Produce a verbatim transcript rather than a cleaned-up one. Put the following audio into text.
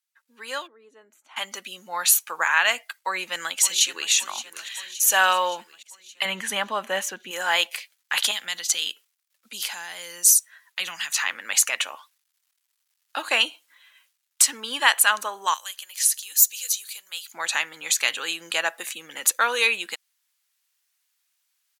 real reasons tend to be more sporadic or even like situational. So an example of this would be like, I can't meditate because I don't have time in my schedule. Okay. To me, that sounds a lot like an excuse because you can make more time in your schedule. You can get up a few minutes earlier. You can